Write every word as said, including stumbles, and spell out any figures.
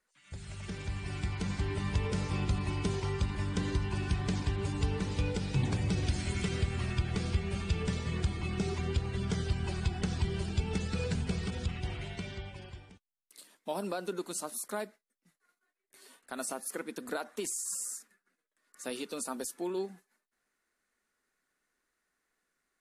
Mohon bantu dukung subscribe, karena subscribe itu gratis. Saya hitung sampai sepuluh.